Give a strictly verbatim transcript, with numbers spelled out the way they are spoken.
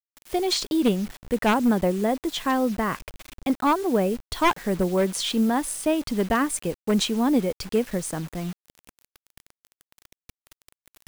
Finished eating, the godmother led the child back, and on the way taught her the words she must say to the basket when she wanted it to give her something.